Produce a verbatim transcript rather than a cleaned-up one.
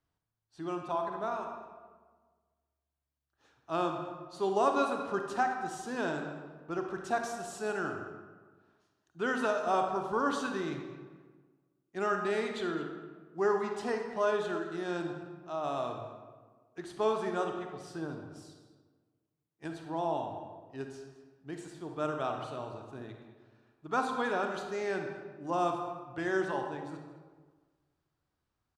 See what I'm talking about? Um, so love doesn't protect the sin, but it protects the sinner. There's a, a perversity in our nature where we take pleasure in uh, exposing other people's sins. And it's wrong. It makes us feel better about ourselves, I think. The best way to understand love bears all things is